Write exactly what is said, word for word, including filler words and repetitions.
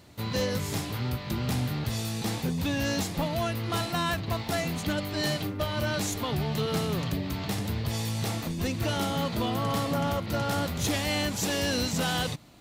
this. At this point in my life, my fame's nothing but a smolder. I think of all of the chances I